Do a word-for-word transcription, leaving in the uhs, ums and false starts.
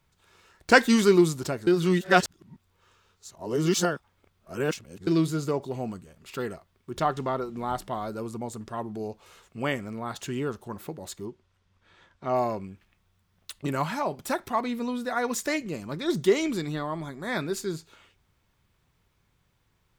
Tech usually loses to Texas. It's always it loses the Oklahoma game, straight up. We talked about it in the last pod. That was the most improbable win in the last two years, according to Football Scoop. Um, you know, hell, Tech probably even loses the Iowa State game. Like, there's games in here where I'm like, man, this is